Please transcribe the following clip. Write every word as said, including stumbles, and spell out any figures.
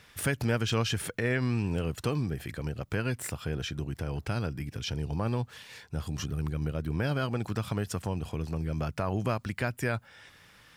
פט מאה ושלוש אף אם, ערב טוב, מפיקה מירה פרץ, אחראי לשידור איתי אורטל, על דיגיטל שני רומנו. אנחנו משודרים גם ברדיו מאה וארבע נקודה חמש צפון, בכל הזמן גם באתר ובאפליקציה.